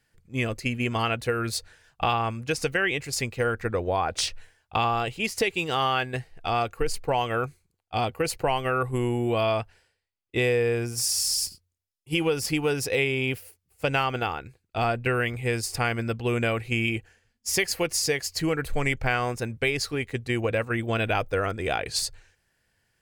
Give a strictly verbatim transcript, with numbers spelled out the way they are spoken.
you know, T V monitors. Um, just a very interesting character to watch. Uh, he's taking on uh, Chris Pronger. Uh, Chris Pronger, who uh, is he was he was a f- phenomenon uh, during his time in the Blue Note. He six foot six, two hundred twenty pounds, and basically could do whatever he wanted out there on the ice.